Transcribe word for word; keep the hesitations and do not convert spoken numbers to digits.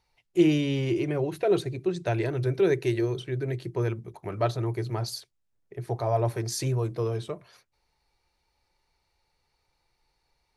Y, y me gustan los equipos italianos, dentro de que yo soy de un equipo del, como el Barça, ¿no? Que es más enfocado al ofensivo y todo eso.